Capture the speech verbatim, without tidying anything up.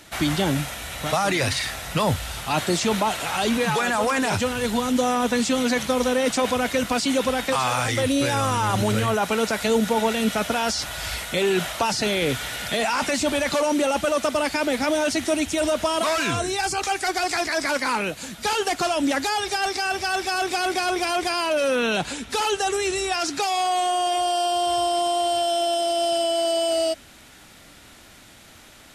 Piñán. Varias, no. Atención, va, ahí vea. Buena, buena. Jonathan jugando, atención, el sector derecho, por aquel pasillo, por aquel Ay, venía. Muñoz, la pelota quedó un poco lenta atrás. El pase. Eh, atención, viene Colombia, la pelota para James. James al sector izquierdo para ¡Gol! Díaz al gal, gal, gal, gal, gal, gal. Gol de Colombia, gal, gal, gal, gal, gal, gal, gal, gal, gal. Gol de Luis Díaz, gol.